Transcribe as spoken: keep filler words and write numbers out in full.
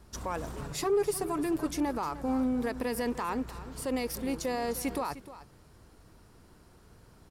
școală. Și am dorit să vorbim cu cineva, cu un reprezentant, să ne explice situația.